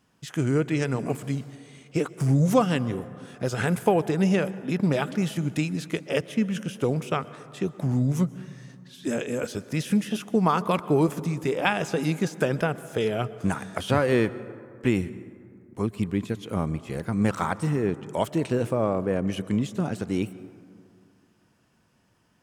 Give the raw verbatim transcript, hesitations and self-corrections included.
I skal høre det her nummer, fordi her groover han jo. Altså han får denne her lidt mærkelige, psykedeliske, atypiske Stones-sang til at groove. Ja, altså, det synes jeg sgu meget godt gået, fordi det er altså ikke standard fare. Nej, og så øh, blev både Keith Richards og Mick Jagger med rette øh, ofte erklæret for at være misogynister. Altså det er ikke